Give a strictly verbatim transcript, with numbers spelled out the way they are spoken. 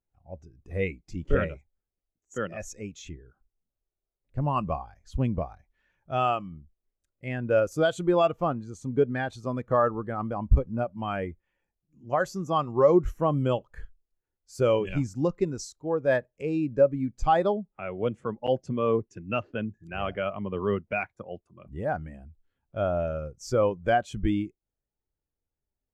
I'll do, hey, T K. Fair enough. Fair enough. S H here. Come on by. Swing by. Um, and uh, so that should be a lot of fun. Just some good matches on the card. We're gonna. I'm, I'm putting up my Larson's on Road from Milk. So yeah. he's looking to score that A E W title. I went from Ultimo to nothing. And now yeah. I got. I'm on the road back to Ultimo. Yeah, man. Uh, so that should be